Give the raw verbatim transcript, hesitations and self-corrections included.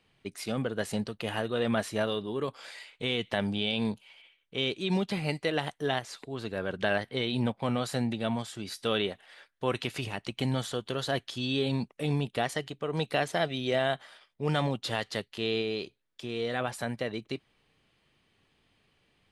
adicción, ¿verdad? Siento que es algo demasiado duro. Eh, también, eh, y mucha gente la- las juzga, ¿verdad? Eh, y no conocen, digamos, su historia. Porque fíjate que nosotros aquí en, en mi casa, aquí por mi casa, había una muchacha que, que era bastante adicta